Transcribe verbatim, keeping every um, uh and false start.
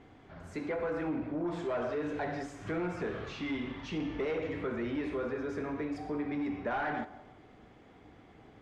Você quer fazer um curso, às vezes a distância te, te impede de fazer isso, ou às vezes você não tem disponibilidade